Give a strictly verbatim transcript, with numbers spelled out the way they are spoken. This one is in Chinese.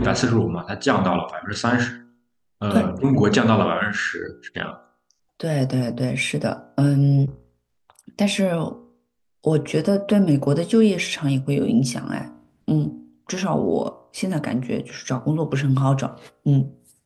一百四十五嘛，它降到了百分之三十，对呃，中国降到了百分之十，是这样。对对对，是的，嗯，但是我觉得对美国的就业市场也会有影响，哎，嗯，至少我现在感觉就是找工作不是很好找，嗯。